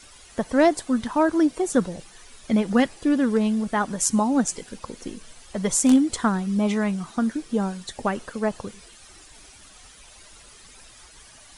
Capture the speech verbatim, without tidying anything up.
The threads were hardly visible, and it went through the ring without the smallest difficulty, at the same time measuring a hundred yards quite correctly.